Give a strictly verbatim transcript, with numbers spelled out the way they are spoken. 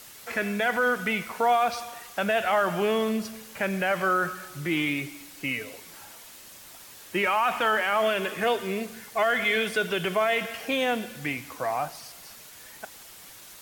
can never be crossed and that our wounds can never be healed. The author, Alan Hilton, argues that the divide can be crossed.